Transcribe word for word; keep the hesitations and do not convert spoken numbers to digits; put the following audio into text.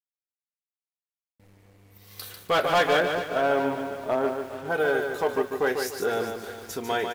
Right, hi guys. Um, I've had a C O B request um, to make